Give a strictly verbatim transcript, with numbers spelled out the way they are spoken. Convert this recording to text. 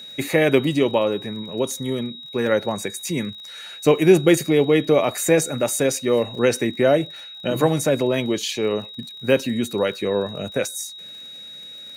we had a video about it in what's new in Playwright one sixteen. So it is basically a way to access and assess your REST A P I uh, from inside the language uh, that you use to write your uh, tests.